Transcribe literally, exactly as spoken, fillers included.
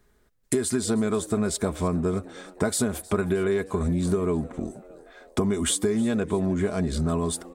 Jestli se mi roztrhne skafandr, tak jsem v prdeli jako hnízdo roupů. To mi už stejně nepomůže ani znalost